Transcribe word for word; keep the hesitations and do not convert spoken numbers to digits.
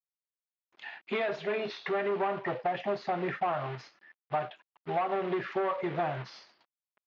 He has reached twenty-one professional semi-finals, but won only four events.